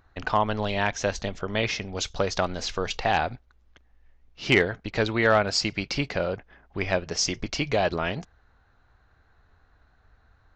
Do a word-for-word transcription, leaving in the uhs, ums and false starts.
and commonly accessed information was placed on this first tab. Here, because we are on a C P T code, we have the C P T guidelines,